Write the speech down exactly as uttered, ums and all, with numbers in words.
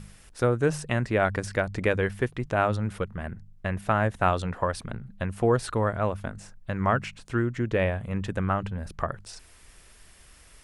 So this Antiochus got together fifty thousand footmen, and five thousand horsemen, and fourscore elephants, and marched through Judea into the mountainous parts.